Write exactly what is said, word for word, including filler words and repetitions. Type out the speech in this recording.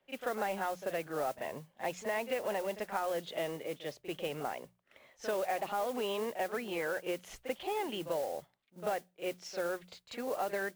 from my house that I grew up in. I snagged it when I went to college, and it just became mine. So at Halloween every year, it's the candy bowl, but it's served two other